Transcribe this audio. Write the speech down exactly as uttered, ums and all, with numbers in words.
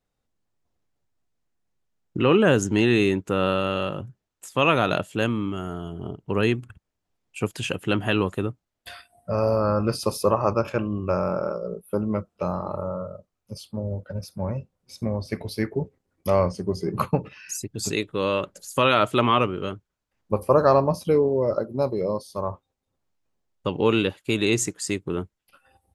اللي قول لي يا زميلي انت تتفرج على افلام آه، قريب. شفتش افلام حلوة كده؟ آه لسه الصراحة داخل آه فيلم بتاع آه اسمه كان اسمه ايه؟ اسمه سيكو سيكو. اه سيكو سيكو. سيكو سيكو، اه انت بتتفرج على افلام عربي بقى؟ بتفرج على مصري وأجنبي اه الصراحة. طب قول لي، احكي لي ايه سيكو سيكو ده؟